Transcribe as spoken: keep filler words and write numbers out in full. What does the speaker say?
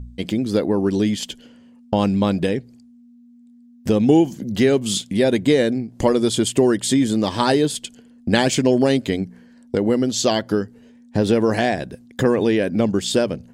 rankings that were released on Monday. The move gives, yet again, part of this historic season, the highest national ranking that women's soccer has ever had, currently at number seven.